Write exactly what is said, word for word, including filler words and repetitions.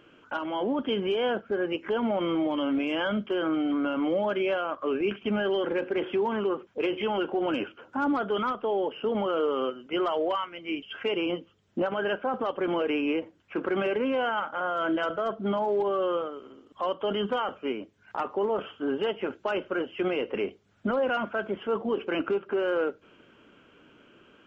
Am avut ideea să ridicăm un monument în memoria victimelor represiunilor regimului comunist. Am adunat o sumă de la oamenii suferinți, ne-am adresat la primărie și primăria ne-a dat nouă autorizații, acolo zece paisprezece metri. Noi eram satisfăcuți prin cât că